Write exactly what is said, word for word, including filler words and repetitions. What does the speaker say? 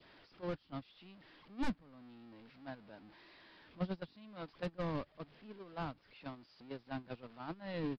społeczności niepolonijnej w Melbourne. Może zacznijmy od tego, od ilu lat ksiądz jest zaangażowany,